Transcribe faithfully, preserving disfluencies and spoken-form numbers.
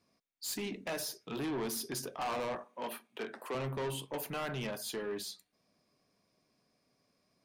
C S Lewis is the author of the Chronicles of Narnia series.